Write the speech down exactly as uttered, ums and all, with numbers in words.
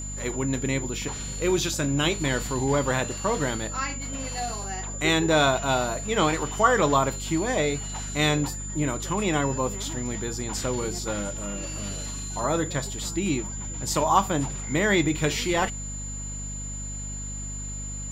it wouldn't have been able to ship. It was just a nightmare for whoever had to program it. I didn't even know all that. And, uh, uh, you know, and it required a lot of Q A, and, you know, Tony and I were both extremely busy, and so was uh, uh, uh, our other tester, Steve. And so often, Mary, because she actually